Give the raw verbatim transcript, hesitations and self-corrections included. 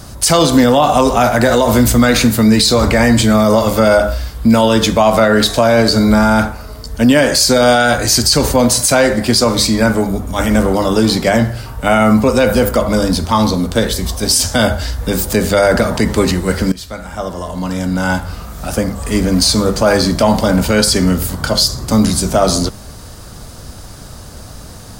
tells me a lot. I, I get a lot of information from these sort of games, you know, a lot of uh, knowledge about various players, and uh, and yeah, it's uh, it's a tough one to take because obviously you never you never want to lose a game. Um, but they've they've got millions of pounds on the pitch. They've uh, they've, they've uh, got a big budget. Wycombe. They've spent a hell of a lot of money, and uh, I think even some of the players who don't play in the first team have cost hundreds of thousands of